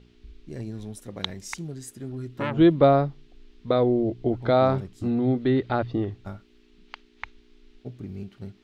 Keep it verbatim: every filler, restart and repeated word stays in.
E aí nós vamos trabalhar em cima desse triângulo retângulo. Zueba, ba o oka, nu be afien. Ah, comprimento, né?